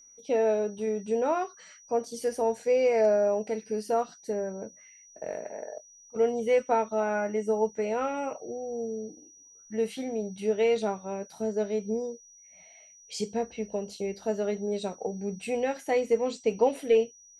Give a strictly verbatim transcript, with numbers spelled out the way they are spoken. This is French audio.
euh, du, du Nord, quand ils se sont fait euh, en quelque sorte euh, euh, colonisés par euh, les Européens, où le film il durait genre euh, trois heures et demie. J'ai pas pu continuer trois heures et demie, genre au bout d'une heure, ça y est, c'est bon, j'étais gonflée.